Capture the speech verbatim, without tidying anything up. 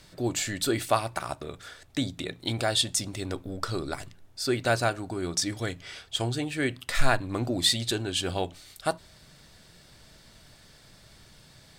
过去最发达的地点应该是今天的乌克兰。所以大家如果有机会重新去看蒙古西征的时候，它